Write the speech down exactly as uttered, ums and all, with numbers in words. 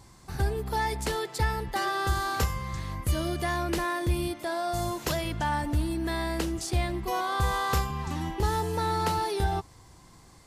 很快就长大，走到哪里都会把你们牵挂。